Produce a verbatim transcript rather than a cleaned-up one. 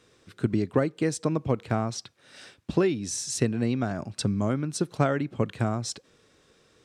could be a great guest on the podcast, please send an email to momentsofclaritypodcast